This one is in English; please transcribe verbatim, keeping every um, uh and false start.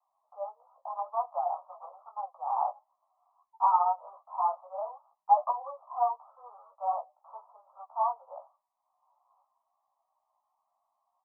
things, and I love that. I was away from my dad. Um, it was positive. I always held true that Christians were positive.